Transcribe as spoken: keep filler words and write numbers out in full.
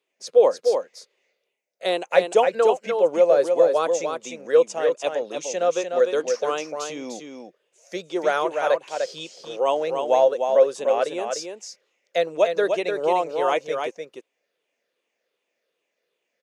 sports. Sports. And, and I don't I know don't if people, people realize, realize we're watching, we're watching the real-time, real-time evolution, evolution of it, where they're, where trying, they're trying to, to figure, figure out how to, how to keep growing, growing while it while grows an audience. audience. And what and they're what getting they're wrong, getting wrong here, I think, I think it,